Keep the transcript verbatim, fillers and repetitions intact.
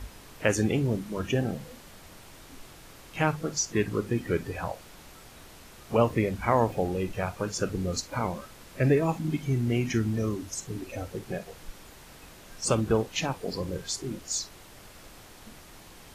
as in England more generally. Catholics did what they could to help. Wealthy and powerful lay Catholics had the most power, and they often became major nodes in the Catholic network. Some built chapels on their estates.